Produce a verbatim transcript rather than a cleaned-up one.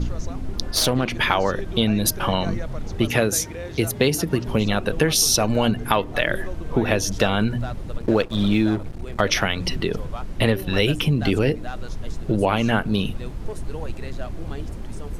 so much power in this poem because it's basically pointing out that there's someone out there who has done what you are trying to do. And if they can do it, why not me?